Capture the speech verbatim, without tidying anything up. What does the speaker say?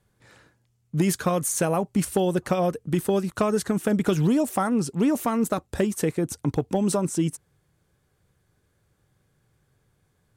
these cards sell out before the card before the card is confirmed, because real fans, real fans that pay tickets and put bums on seats